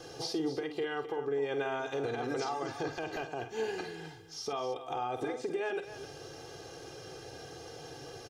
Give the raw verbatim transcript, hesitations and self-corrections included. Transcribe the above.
See you back here probably in, uh, in half an hour. So uh, thanks again.